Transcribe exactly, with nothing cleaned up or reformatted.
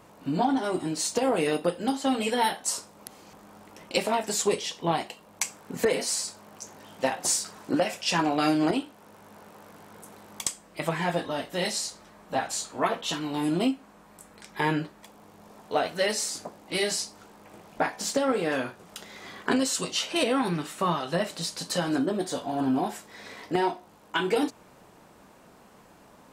mono and stereo, but not only that, if I have the switch like this, that's left channel only. If I have it like this, that's right channel only, and like this is back to stereo. And this switch here on the far left is to turn the limiter on and off. Now I'm going to